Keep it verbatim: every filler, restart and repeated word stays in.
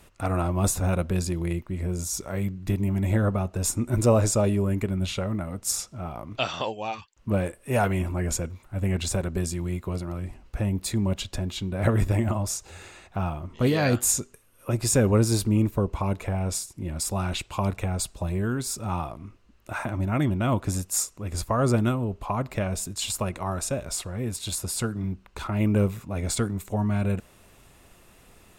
I don't know, I must have had a busy week because I didn't even hear about this until I saw you link it in the show notes. Um, oh, wow. But yeah, I mean, like I said, I think I just had a busy week. Wasn't really paying too much attention to everything else. Uh, but yeah, yeah, it's like you said, what does this mean for podcast, you know, slash podcast players? Um, I mean, I don't even know because it's like, as far as I know, podcasts, it's just like R S S, right? It's just a certain kind of like a certain formatted